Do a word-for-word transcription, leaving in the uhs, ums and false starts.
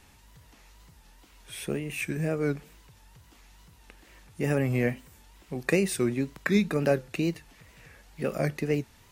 So you should have it. You have it in here. Okay, so you click on that kit, you'll activate